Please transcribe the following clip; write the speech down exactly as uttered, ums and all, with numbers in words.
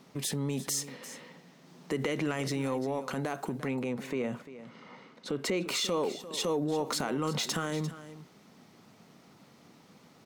to meet the deadlines in your work, and that could bring in fear. So take short short walks at lunchtime.